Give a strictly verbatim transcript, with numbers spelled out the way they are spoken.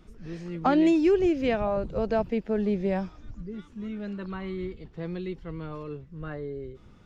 Only you live here, or other people live here? This live and my family from all my